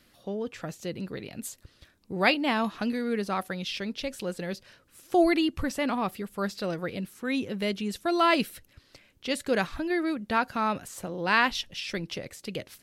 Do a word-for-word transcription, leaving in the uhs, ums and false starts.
whole trusted ingredients. Right now, Hungry Root is offering Shrink Chicks listeners forty percent off your first delivery and free veggies for life. Just go to hungryroot.com slash shrinkchicks to get